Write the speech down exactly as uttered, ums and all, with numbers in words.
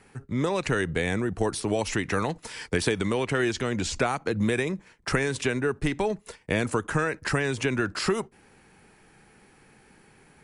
military ban, reports the Wall Street Journal. They say the military is going to stop admitting transgender people, and for current transgender troop